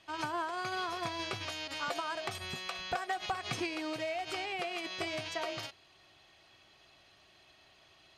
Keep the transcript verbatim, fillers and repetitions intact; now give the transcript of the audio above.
আমার প্রাণ পাখি উড়ে যেতে চাই।